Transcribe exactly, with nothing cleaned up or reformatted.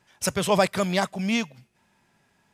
Essa pessoa vai caminhar comigo.